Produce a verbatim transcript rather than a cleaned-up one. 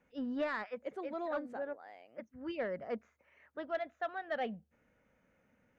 Yeah, it's it's a it's little a unsettling. Little, it's weird. It's like when it's someone that I